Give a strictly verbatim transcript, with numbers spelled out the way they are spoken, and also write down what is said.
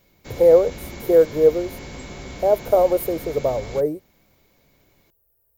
parents, caregivers, have conversations about rape,